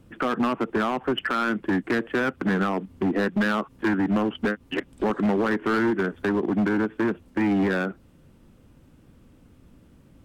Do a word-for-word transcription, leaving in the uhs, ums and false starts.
starting off at the office trying to catch up, and then I'll be heading out to the most damage, working my way through to see what we can do to assist the uh,